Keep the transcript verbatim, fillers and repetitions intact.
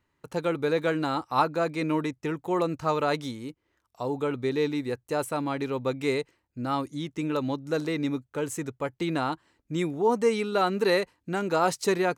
ಪದಾರ್ಥಗಳ್ ಬೆಲೆಗಳ್ನ ಆಗಾಗ್ಗೆ ನೋಡಿ ತಿಳ್ಕೊಳೋಂಥವ್ರಾಗಿ, ಅವ್ಗಳ್ ಬೆಲೆಲಿ ವ್ಯತ್ಯಾಸ ಮಾಡಿರೋ ಬಗ್ಗೆ ನಾವ್ ಈ ತಿಂಗ್ಳ ಮೊದ್ಲಲ್ಲೇ ನಿಮ್ಗ್ ಕಳ್ಸಿದ್ ಪಟ್ಟಿನ ನೀವ್ ಓದೇ ಇಲ್ಲ ಅಂದ್ರೆ ನಂಗ್ ಆಶ್ಚರ್ಯ ಆಗ್ತಿದೆ.